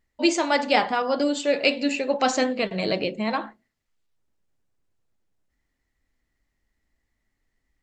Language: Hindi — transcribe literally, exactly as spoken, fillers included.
भी समझ गया था, वो दूसरे एक दूसरे को पसंद करने लगे थे, है ना।